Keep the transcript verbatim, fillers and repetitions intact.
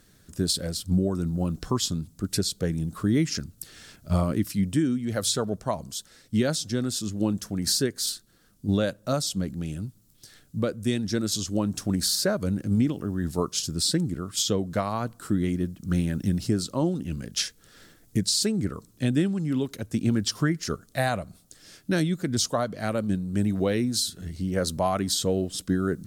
this as more than one person participating in creation. Uh, if you do, you have several problems. Yes, Genesis one twenty-six, let us make man, but then Genesis one twenty-seven immediately reverts to the singular. So God created man in his own image. It's singular. And then when you look at the image creature, Adam. Now, you could describe Adam in many ways. He has body, soul, spirit,